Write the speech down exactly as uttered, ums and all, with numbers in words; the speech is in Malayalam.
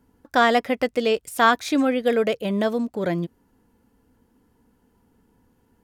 കാലഘട്ടത്തിലെ സാക്ഷിമൊഴികളുടെ എണ്ണവും കുറഞ്ഞു.